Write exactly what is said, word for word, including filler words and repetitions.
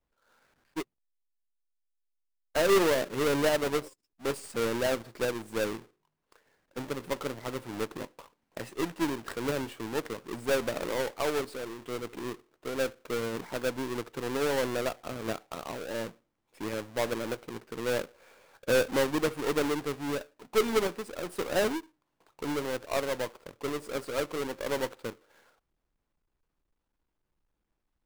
ايوه، هي اللعبه، بص بص هي اللعبه بتتلعب ازاي. انت بتفكر في حاجه في المطلق، بس انت اللي بتخليها مش في المطلق. ازاي بقى؟ لو اول سؤال انت يقول لك ايه، تقول لك آه، الحاجه دي الكترونيه ولا لا؟ لا او اه، فيها في بعض الاماكن الكترونيه، آه، موجوده في الاوضه اللي انت فيها. كل ما تسال سؤال كل ما تقرب اكتر، كل ما تسال سؤال كل ما تقرب اكتر.